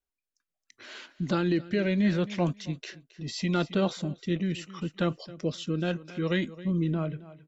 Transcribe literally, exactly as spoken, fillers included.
Dans les Pyrénées-Atlantiques, les sénateurs sont élus au scrutin proportionnel plurinominal.